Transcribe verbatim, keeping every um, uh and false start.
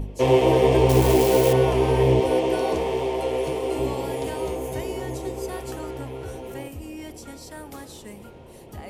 飞越春夏秋冬，飞越千山万水，带